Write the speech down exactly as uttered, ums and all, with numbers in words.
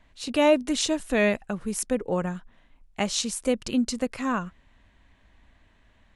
She gave the chauffeur a whispered order as she stepped into the car.